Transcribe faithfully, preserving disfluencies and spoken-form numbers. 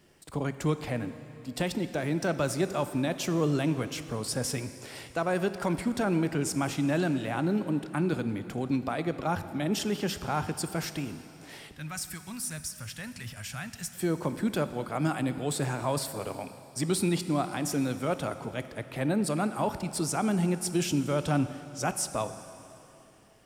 Korrektur kennen. Die Technik dahinter basiert auf Natural Language Processing. Dabei wird Computern mittels maschinellem Lernen und anderen Methoden beigebracht, menschliche Sprache zu verstehen. Denn was für uns selbstverständlich erscheint, ist für Computerprogramme eine große Herausforderung. Sie müssen nicht nur einzelne Wörter korrekt erkennen, sondern auch die Zusammenhänge zwischen Wörtern, Satzbau.